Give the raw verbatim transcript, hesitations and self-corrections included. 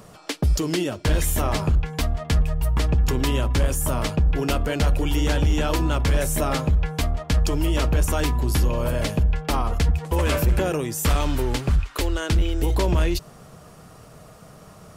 Tumia pesa, tumia pesa. Unapenda kulialia una pesa, tumia pesa ikuzoe. Ah, oya fika Roysambu, kuna nini? Uko maisha